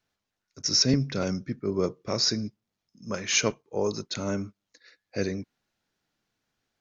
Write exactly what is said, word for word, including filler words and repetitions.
At the same time, people were passing my shop all the time, heading